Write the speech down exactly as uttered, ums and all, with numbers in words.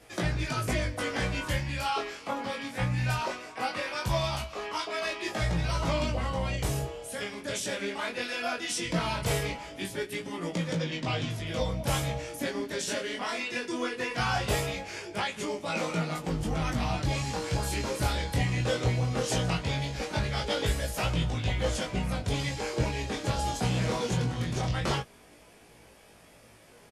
Difendila, sentimi, difendila, come difendila, la terra boa, amala e difendila con noi. Se non te scegli mai delle radici cateni, rispetti pure dei paesi lontani. Se non te scegli mai dei due dei caglieni, dai più valore alla cultura cateni. Si tu salentini dello mondo scetanini, caricati alle messaggi, bulli che c'è bizantini, uniti tra su stile, c'è lui già mai.